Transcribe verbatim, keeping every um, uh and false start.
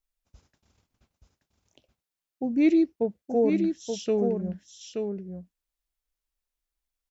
убери попкорн с солью